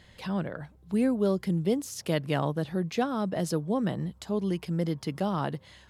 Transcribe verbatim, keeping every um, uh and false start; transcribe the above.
Counter, Weir will convince Skedgel that her job as a woman totally committed to God